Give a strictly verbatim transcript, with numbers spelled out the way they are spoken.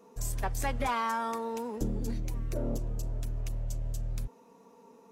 upside down.